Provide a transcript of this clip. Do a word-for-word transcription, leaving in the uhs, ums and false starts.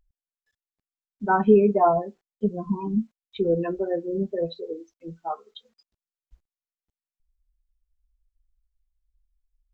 Bahir Dar is a home to a number of universities and colleges.